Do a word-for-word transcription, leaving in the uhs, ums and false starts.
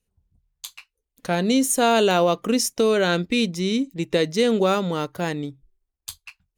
Kanisa la Wakristo la Mpiji litajengwa mwakani.